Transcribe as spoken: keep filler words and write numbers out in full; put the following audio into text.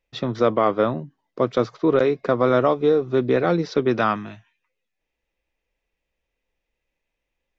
się w zabawę, podczas której kawalerowie wybierali sobie damy.